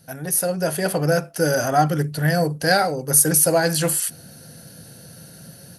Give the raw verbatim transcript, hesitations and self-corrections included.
انا لسه ببدأ فيها، فبدأت العاب الكترونية وبتاع، بس لسه بقى عايز اشوف